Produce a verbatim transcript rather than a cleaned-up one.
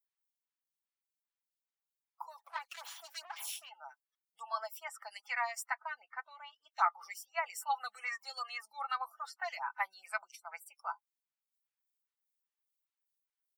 Какой дешевый мужчина! Думала Феска, натирая стаканы, которые и так уже сияли, словно были сделаны из горного хрусталя, а не из обычного стекла.